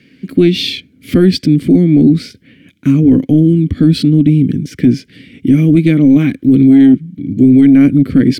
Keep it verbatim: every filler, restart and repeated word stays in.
Vanquish first and foremost our own personal demons, because y'all, we got a lot when we're when we're not in Christ.